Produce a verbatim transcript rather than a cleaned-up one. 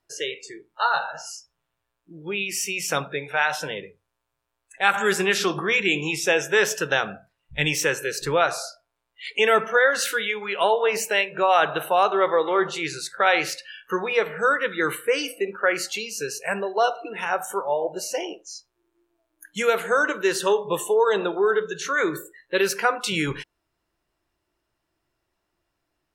say to us, we see something fascinating. After his initial greeting, he says this to them, and he says this to us. In our prayers for you, we always thank God, the Father of our Lord Jesus Christ, for we have heard of your faith in Christ Jesus and the love you have for all the saints. You have heard of this hope before in the word of the truth that has come to you.